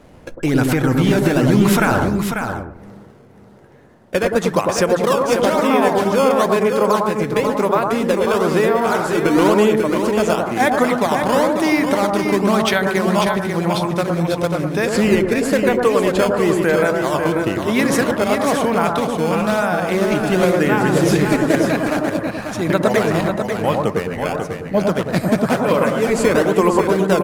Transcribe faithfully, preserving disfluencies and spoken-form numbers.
e la ferrovia della Jungfrau. Ed eccoci qua, siamo pronti a partire. Buongiorno, ben ritrovati, ben trovati Danilo Roseo, Arsi Belloni e Fabrizio Casati. Eccoli qua, pronti. Tra l'altro con noi c'è anche un ospite che vogliamo salutare immediatamente. Sì, è Cristian Cantoni, ciao Cristian. Ciao a tutti. Ieri sera peraltro ha suonato con i finlandesi. Sì, è andata bene, è andata bene. Molto bene, molto bene. Molto bene. Allora, ieri sera ho avuto l'opportunità